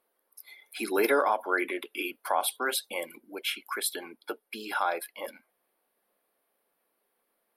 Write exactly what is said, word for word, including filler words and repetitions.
He later operated a prosperous inn which he christened the Beehive Inn.